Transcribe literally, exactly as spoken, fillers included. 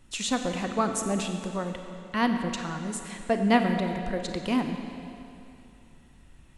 Sir Shepherd had once mentioned the word advertise, but never dared approach it again.